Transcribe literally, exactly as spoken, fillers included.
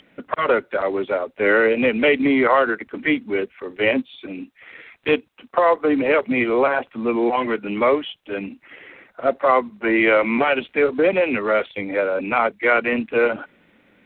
the product I was out there, and it made me harder to compete with for Vince, and it probably helped me to last a little longer than most, and I probably uh, might have still been in the wrestling had I not got into